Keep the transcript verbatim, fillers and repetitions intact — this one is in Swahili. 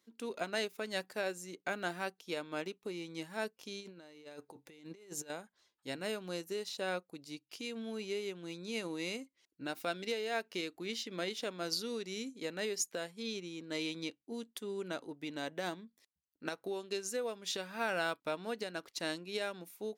Mtu anayefanya kazi ana haki ya malipo yenye haki na ya kupendeza yanayomwezesha kujikimu yeye mwenyewe na familia yake, kuishi maisha mazuri yanayostahili na yenye utu na ubinadamu, na kuongezewa mshahara pamoja na kuchangia mfuko